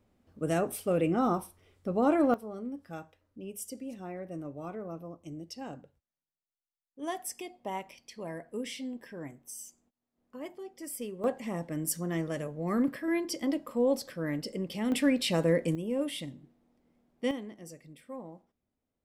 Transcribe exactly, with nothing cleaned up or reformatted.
Without floating off, the water level in the cup needs to be higher than the water level in the tub. Let's get back to our ocean currents. I'd like to see what happens when I let a warm current and a cold current encounter each other in the ocean. Then, as a control,